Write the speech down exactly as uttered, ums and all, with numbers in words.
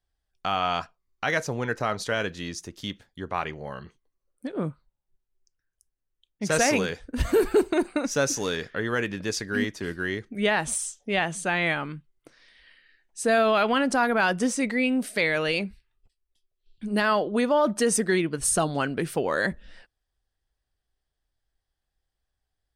Uh, I got some wintertime strategies to keep your body warm. Ooh. Exciting. Cecily. Cecily, are you ready to disagree to agree? Yes. Yes, I am. So I want to talk about disagreeing fairly. Now, we've all disagreed with someone before.